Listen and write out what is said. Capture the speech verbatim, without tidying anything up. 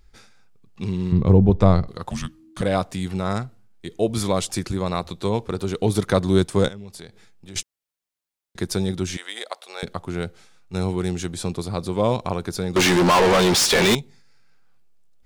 mm, robota akože kreatívna je obzvlášť citlivá na toto, pretože ozrkadľuje tvoje emócie. Keď sa niekto živí, a to ne, akože nehovorím, že by som to zhadzoval, ale keď sa niekto živí malovaním steny,